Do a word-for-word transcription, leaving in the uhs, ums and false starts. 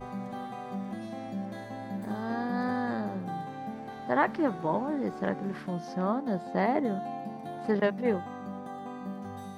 Ah, será que é bom, gente? Será que ele funciona? Sério? Você já viu?